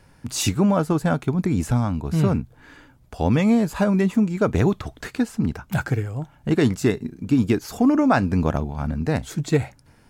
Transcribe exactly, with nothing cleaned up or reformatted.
지금 와서 생각해보면 되게 이상한 것은 음. 범행에 사용된 흉기가 매우 독특했습니다. 아, 그래요? 그러니까 이제 이게, 이게 손으로 만든 거라고 하는데 수제.